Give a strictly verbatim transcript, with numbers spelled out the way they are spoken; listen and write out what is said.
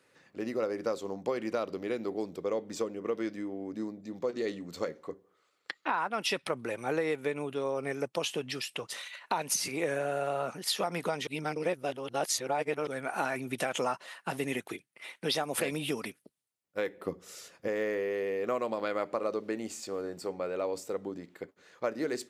Le dico la verità, sono un po' in ritardo, mi rendo conto, però ho bisogno proprio di un, di un, di un po' di aiuto, ecco. Ah, non c'è problema, lei è venuto nel posto giusto. Anzi, eh, il suo amico Angelo Di Manurevado a invitarla a venire qui. Noi siamo fra i migliori. Ecco, eh, no, no, ma mi ha parlato benissimo, insomma, della vostra boutique. Guardi, io le,